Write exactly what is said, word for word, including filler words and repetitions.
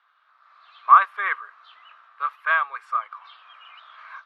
My favorite, the family cycle.